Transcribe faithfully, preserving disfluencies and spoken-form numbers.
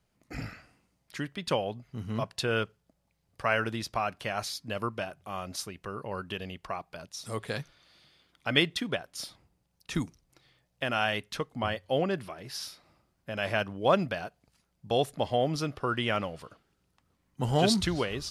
truth be told, mm-hmm. up to prior to these podcasts, never bet on Sleeper or did any prop bets. Okay. I made two bets. Two. And I took my own advice, and I had one bet, both Mahomes and Purdy on over. Mahomes? Just two ways.